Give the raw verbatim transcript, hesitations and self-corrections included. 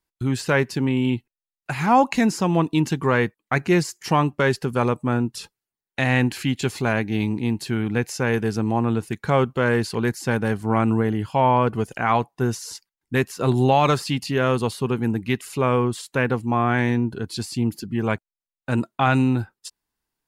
who say to me, how can someone integrate, I guess, trunk-based development and feature flagging into, let's say there's a monolithic code base, or let's say they've run really hard without this. That's a lot of C T Os are sort of in the Git flow state of mind. It just seems to be like an